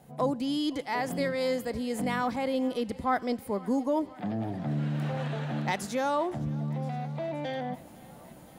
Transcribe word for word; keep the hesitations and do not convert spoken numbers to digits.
OD'd as there is that he is now heading a department for Google. That's Joe.